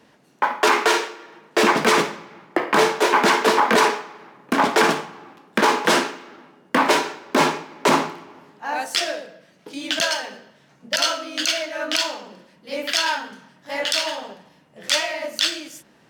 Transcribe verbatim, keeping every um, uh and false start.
À ceux qui veulent dominer le monde, les femmes répondent, résistent.